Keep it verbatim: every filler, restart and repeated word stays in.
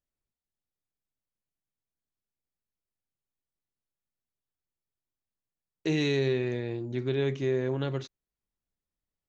Eh, yo creo que una persona